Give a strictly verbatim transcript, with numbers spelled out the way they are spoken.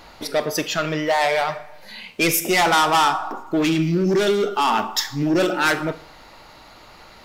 उसका प्रशिक्षण मिल जाएगा। इसके अलावा कोई मूरल आर्ट, मूरल आर्ट में